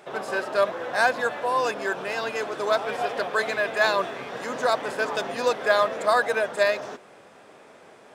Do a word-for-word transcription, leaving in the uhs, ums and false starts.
Weapon system, as you're falling, you're nailing it with the weapon system, bringing it down. You drop the system, you look down, target a tank,